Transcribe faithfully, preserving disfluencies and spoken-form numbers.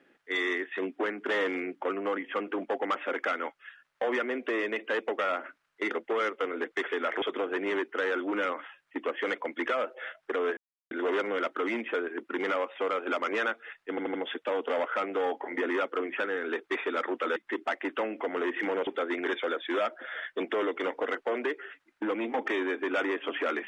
eh, se encuentren con un horizonte un poco más cercano. Obviamente en esta época el aeropuerto, en el despeje de las nosotros de nieve trae algunas situaciones complicadas, pero desde el gobierno de la provincia, desde primeras horas de la mañana, hemos estado trabajando con Vialidad Provincial en el despeje de la ruta, este paquetón, como le decimos nosotros, de ingreso a la ciudad, en todo lo que nos corresponde, lo mismo que desde el área de sociales.